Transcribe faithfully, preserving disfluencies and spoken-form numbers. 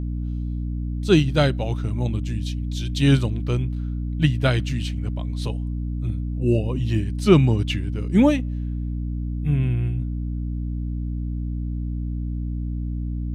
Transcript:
这一代宝可梦的剧情直接荣登历代剧情的榜首。嗯，我也这么觉得，因为，嗯，